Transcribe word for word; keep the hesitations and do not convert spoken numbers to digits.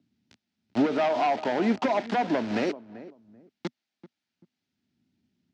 without alcohol, you've got a problem, mate.